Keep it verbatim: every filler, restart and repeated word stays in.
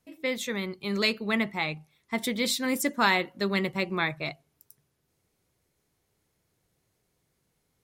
Fishermen in Lake Winnipeg have traditionally supplied the Winnipeg market.